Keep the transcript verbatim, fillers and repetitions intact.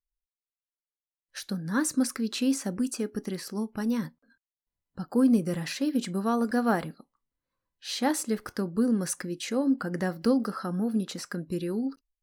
Что нас, москвичей, событие потрясло, понятно. Покойный Дорошевич бывало говаривал: «Счастлив, кто был москвичом, когда в долгохамовническом переулке